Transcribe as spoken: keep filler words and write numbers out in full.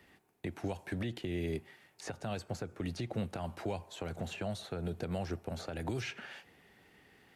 les pouvoirs publics et certains responsables politiques ont un poids sur la conscience, notamment je pense à la gauche.